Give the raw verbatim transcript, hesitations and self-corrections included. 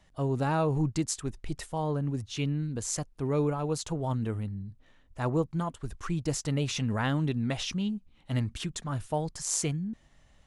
O thou who didst with pitfall and with gin beset the road I was to wander in, thou wilt not with predestination round enmesh me, and impute my fault to sin?